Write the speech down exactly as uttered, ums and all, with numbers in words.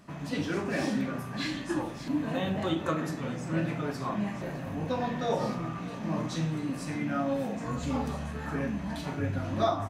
にせんじゅうろくねんのにがつそうごねんといっかげつくらいですね。いっかげつはもともとうちにセミナーを来てくれたのが